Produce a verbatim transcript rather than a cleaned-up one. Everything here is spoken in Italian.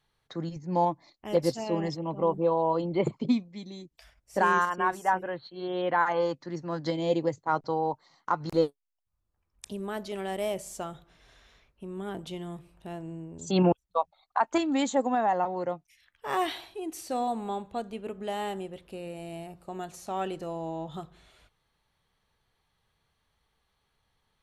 turismo, Eh, le persone sono certo. proprio ingestibili. Sì, Tra sì, navi da sì. crociera e turismo generico è stato avvilente. Immagino la ressa, immagino. Cioè, mm, Sì, molto. A te invece come va il lavoro? eh, insomma, un po' di problemi perché come al solito